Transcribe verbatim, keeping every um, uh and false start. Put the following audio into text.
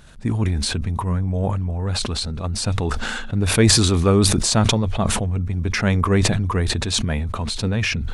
The audience had been growing more and more restless and unsettled, and the faces of those that sat on the platform had been betraying greater and greater dismay and consternation.